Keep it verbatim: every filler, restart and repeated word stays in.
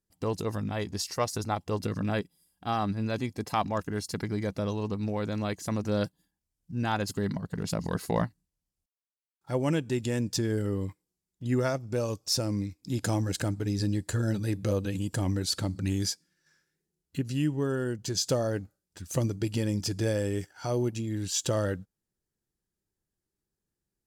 built overnight. This trust is not built overnight. Um, and I think the top marketers typically get that a little bit more than like some of the not as great marketers I've worked for. I want to dig into, you have built some e-commerce companies and you're currently building e-commerce companies. If you were to start from the beginning today, how would you start